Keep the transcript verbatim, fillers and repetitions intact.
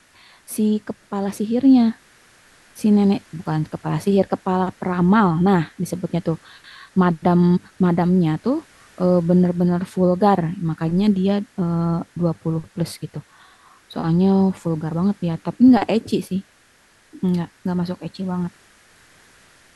si kepala sihirnya, si nenek bukan kepala sihir, kepala peramal. Nah, disebutnya tuh madam madamnya tuh eh, bener-bener vulgar, makanya dia eh, dua puluh plus gitu. Soalnya vulgar banget ya, tapi nggak ecchi sih, nggak nggak masuk ecchi banget.